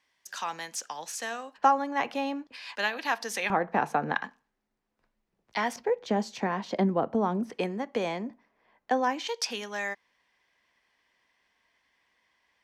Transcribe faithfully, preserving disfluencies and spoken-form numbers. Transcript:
comments also following that game, but I would have to say hard pass on that. As for Just Trash and what belongs in the bin, Elijah Taylor